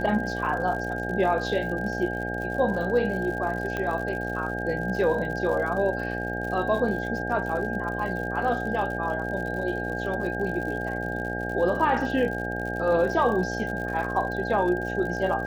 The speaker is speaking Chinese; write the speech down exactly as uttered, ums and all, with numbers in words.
沾馋了，想出去要吃点东西，你过门卫那一关就是要被卡很久很久，然后呃，包括你出校条，就是哪怕你拿到出校条，然后门卫有时候会故意为难你。我的话就是呃，教务系统还好，就教务处那些老师